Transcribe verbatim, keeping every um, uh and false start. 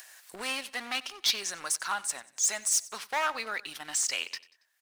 We've been making cheese in Wisconsin since before we were even a state.